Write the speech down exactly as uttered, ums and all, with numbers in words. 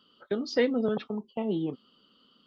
Porque eu não sei mais ou menos como que é aí.